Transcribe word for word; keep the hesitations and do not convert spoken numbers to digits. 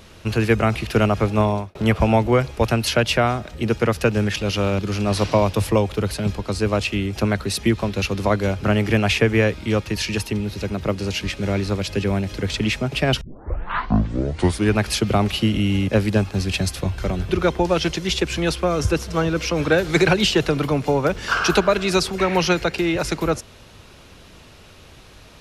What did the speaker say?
Te dwie bramki, które na pewno nie pomogły. Potem trzecia i dopiero wtedy myślę, że drużyna złapała to flow, które chcemy pokazywać i tą jakość z piłką, też odwagę, branie gry na siebie i od tej trzydziestej minuty tak naprawdę zaczęliśmy realizować te działania, które chcieliśmy. Ciężko. To jednak trzy bramki i ewidentne zwycięstwo Korony. Druga połowa rzeczywiście przyniosła zdecydowanie lepszą grę. Wygraliście tę drugą połowę. Czy to bardziej zasługa może takiej asekuracji?